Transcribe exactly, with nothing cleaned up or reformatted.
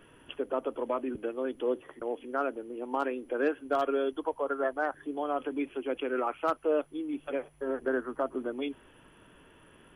așteptată probabil de noi toți o finală de mare interes, dar după părerea mea, Simona ar trebui să joace relaxată, indiferent de rezultatul de mâine.